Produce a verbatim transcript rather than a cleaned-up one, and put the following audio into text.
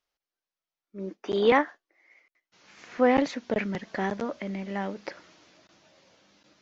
Mi tía fue al supermercado en el auto.